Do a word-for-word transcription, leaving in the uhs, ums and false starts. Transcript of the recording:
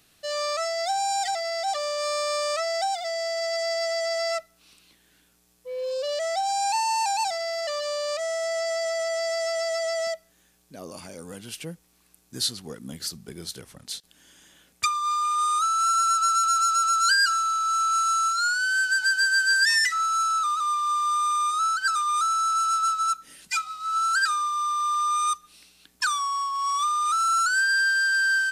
Now the higher register, this is where it makes the biggest difference.